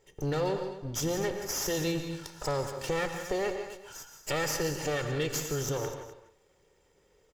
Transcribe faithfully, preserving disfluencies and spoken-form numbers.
No Genic City of Catholic acid have mixed result.